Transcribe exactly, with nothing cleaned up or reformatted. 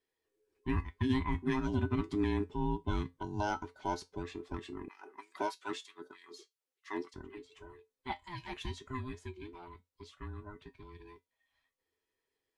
You realize that a bit of demand pull, but a lot of cost push inflation right now. Cost push typically is transitory, transitory. Actually, it's a great way of thinking about it. It's very articulated.